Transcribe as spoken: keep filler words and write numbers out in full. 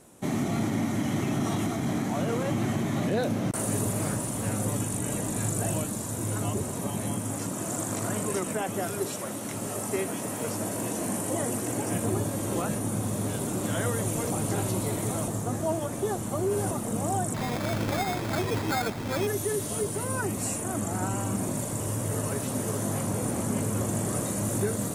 Yeah. I think we're going to back out this way. Okay. What? Yeah, I already put my touches in. I'm going here. Come here. Come on. I think not afraid. I did it three times. Come on.